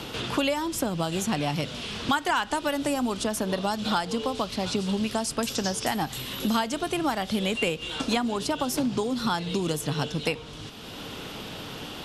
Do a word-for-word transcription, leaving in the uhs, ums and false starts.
खुलेआम सहभागी झाले आहेत। मात्र आतापर्यंत या मोर्चासंदर्भात भाजप पक्षाची भूमिका स्पष्ट नसल्याने भाजपतील मराठी नेते या मोर्चापासून दोन हात दूरच राहत होते।